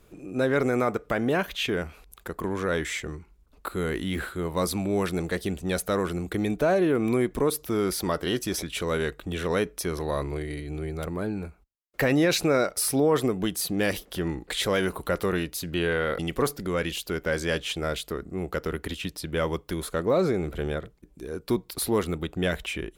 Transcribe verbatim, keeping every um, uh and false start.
Наверное, надо помягче к окружающим, к их возможным каким-то неосторожным комментариям, ну и просто смотреть, если человек не желает тебе зла, ну и, ну и нормально. Конечно, сложно быть мягким к человеку, который тебе не просто говорит, что это азиатчина, а что, ну, который кричит тебе, а вот ты узкоглазый, например. Тут сложно быть мягче.